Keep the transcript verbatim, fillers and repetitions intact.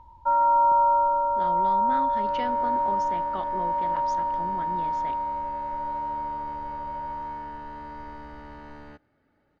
流浪貓喺將軍澳石角路嘅垃圾桶搵野食